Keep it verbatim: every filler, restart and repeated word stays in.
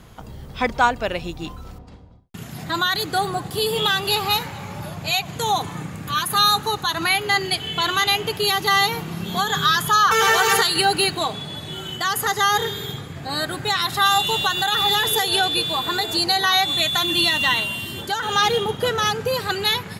हड़ताल पर रहेगी। हमारी दो मुख्य ही मांगे हैं, एक तो आशाओं को परमानेंट परमानेंट किया जाए और आशा और सहयोगी को दस हजार रुपये, आशाओं को पंद्रह हजार सहयोगी को हमें जीने लायक वेतन दिया जाए। जो हमारी मुख्य मांग थी, हमने